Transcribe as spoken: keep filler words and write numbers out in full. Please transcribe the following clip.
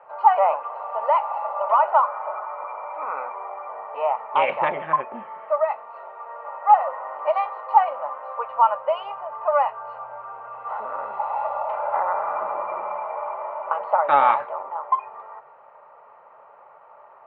Change. Select the right answer. Hmm. Yeah. Yeah. Correct. Rose, in entertainment, which one of these is correct? I'm sorry, uh. I don't know.